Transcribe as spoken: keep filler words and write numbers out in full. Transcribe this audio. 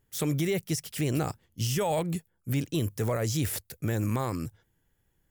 som grekisk kvinna, jag vill inte vara gift med en man